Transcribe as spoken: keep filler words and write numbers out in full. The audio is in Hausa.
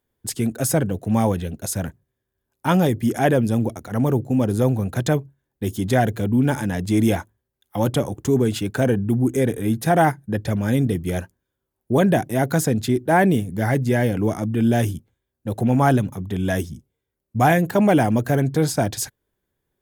cikin ƙasar da kuma wajen ƙasar. An haifi Adam Zango a ƙaramar hukumar Zangon Katab da ke jihar Kaduna a Najeriya a watan Oktoban shekarar dubu ɗaya da ɗari tara da tamanin da biyar, wanda ya kasance ɗa ne ga Hajiya Yalwa Abdullahi da kuma Malam Abdullahi. Bayan kammala makarantarsa ta